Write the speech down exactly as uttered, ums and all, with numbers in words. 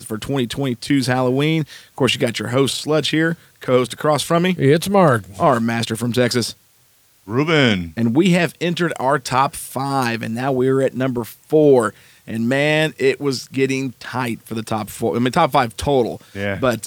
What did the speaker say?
for twenty twenty-two's Halloween. Of course, you got your host, Sludge, here, co-host across from me. It's Mark. Our master from Texas, Ruben. And we have entered our top five, and now we're at number four. And, man, it was getting tight for the top four. I mean, top five total. Yeah. But